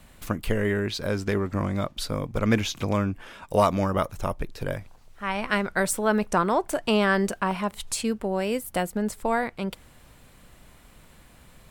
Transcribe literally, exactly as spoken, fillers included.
different carriers as they were growing up. So, but I'm interested to learn a lot more about the topic today. Hi, I'm Ursula McDonald, and I have two boys. Desmond's four, and